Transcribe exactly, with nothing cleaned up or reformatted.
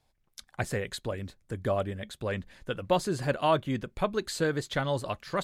I say explained, The Guardian explained, that the bosses had argued that public service channels are trusted